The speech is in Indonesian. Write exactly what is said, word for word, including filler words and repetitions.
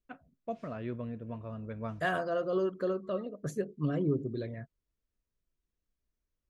Apa Melayu bang itu bang kangen beng bang? Ya kalau kalau kalau tahunya pasti Melayu tuh bilangnya.